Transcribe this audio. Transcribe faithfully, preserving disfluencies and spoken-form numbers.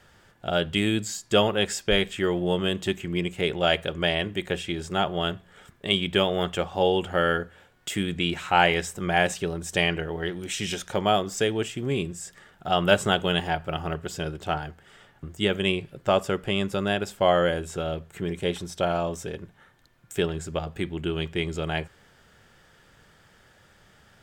Uh, dudes, don't expect your woman to communicate like a man, because she is not one, and you don't want to hold her to the highest masculine standard where she just come out and say what she means. Um, that's not going to happen one hundred percent of the time. Do you have any thoughts or opinions on that as far as uh, communication styles and feelings about people doing things on act?